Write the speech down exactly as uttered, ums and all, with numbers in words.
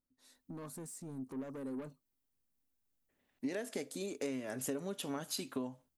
No sé si en tu lado era igual. Vieras que aquí, eh, al ser mucho más chico,